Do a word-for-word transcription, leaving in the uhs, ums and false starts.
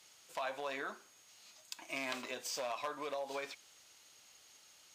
five layer, and it's uh, hardwood all the way through.